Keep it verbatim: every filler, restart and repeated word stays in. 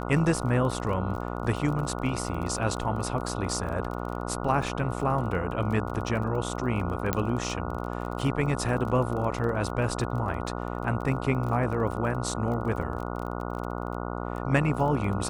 In this maelstrom, the human species, as Thomas Huxley said, splashed and floundered amid the general stream of evolution, keeping its head above water as best it might, and thinking neither of whence nor whither. Many volumes